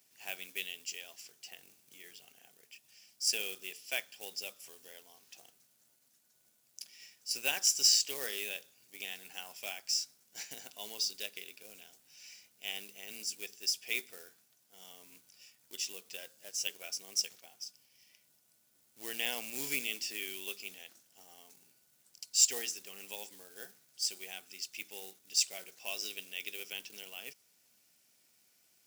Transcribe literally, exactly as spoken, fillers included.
having been in jail for ten years on average. So the effect holds up for a very long time. So that's the story that began in Halifax almost a decade ago now, and ends with this paper um, which looked at, at psychopaths and non-psychopaths. We're now moving into looking at um, stories that don't involve murder. So we have these people described a positive and negative event in their life.